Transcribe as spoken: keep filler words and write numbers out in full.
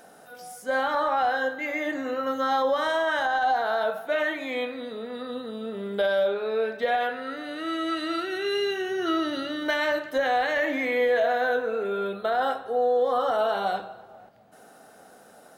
عن الغوى فإن الجنة هي المأوى.